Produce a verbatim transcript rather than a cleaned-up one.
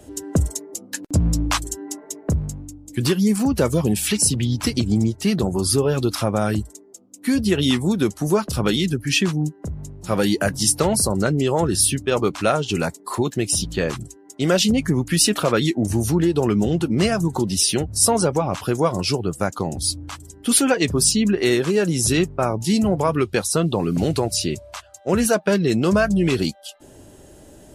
Que diriez-vous d'avoir une flexibilité illimitée dans vos horaires de travail? Que diriez-vous de pouvoir travailler depuis chez vous? Travailler à distance en admirant les superbes plages de la côte mexicaine. Imaginez que vous puissiez travailler où vous voulez dans le monde, mais à vos conditions, sans avoir à prévoir un jour de vacances. Tout cela est possible et est réalisé par d'innombrables personnes dans le monde entier. On les appelle les nomades numériques.